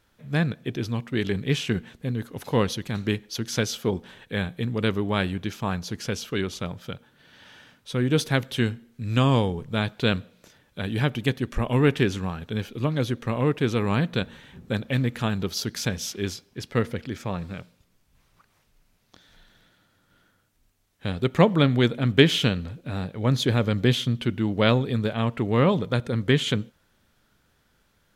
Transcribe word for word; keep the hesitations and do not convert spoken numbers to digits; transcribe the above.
then it is not really an issue. Then, you, of course, you can be successful uh, in whatever way you define success for yourself. Uh, so you just have to know that um, uh, you have to get your priorities right. And if, as long as your priorities are right, uh, then any kind of success is, is perfectly fine. Uh. Uh, the problem with ambition, uh, once you have ambition to do well in the outer world, that ambition